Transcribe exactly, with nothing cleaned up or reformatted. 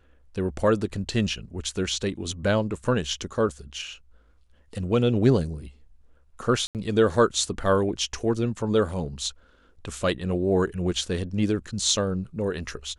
They were part of the contingent which their state was bound to furnish to Carthage, and went unwillingly, cursing in their hearts the power which tore them from their homes, to fight in a war in which they had neither concern nor interest.